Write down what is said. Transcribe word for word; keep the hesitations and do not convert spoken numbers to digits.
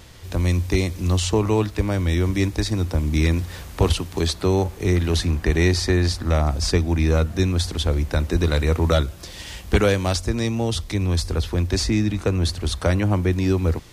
no solo el tema de medio ambiente, sino también, por supuesto, eh, los intereses, la seguridad de nuestros habitantes del área rural. Pero además tenemos que nuestras fuentes hídricas, nuestros caños han venido mermando.